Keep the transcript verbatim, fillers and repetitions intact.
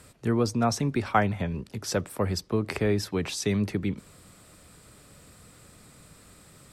There was nothing behind him except for his bookcase, which seemed to be